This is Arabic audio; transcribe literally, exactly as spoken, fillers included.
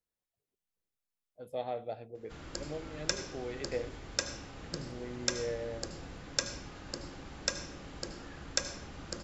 بصراحة بحبه جدا. المهم يعني، وايه تاني و